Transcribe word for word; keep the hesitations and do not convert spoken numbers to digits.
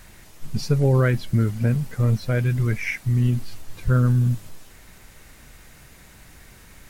The civil rights movement coincided with Schmid's term.